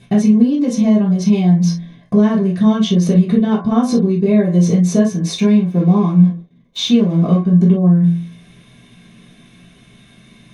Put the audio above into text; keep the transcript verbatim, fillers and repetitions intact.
As he leaned his head on his hands, gladly conscious that he could not possibly bear this incessant strain for long, Sheila opened the door.